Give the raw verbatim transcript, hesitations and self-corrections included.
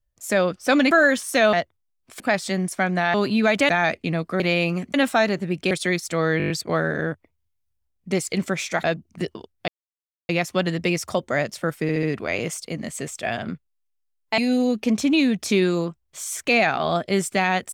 So, so many first, so questions from that. So you identified that, you know, grading identified at the beginning grocery stores or this infrastructure, I guess, one of the biggest culprits for food waste in the system. You continue to scale. Is that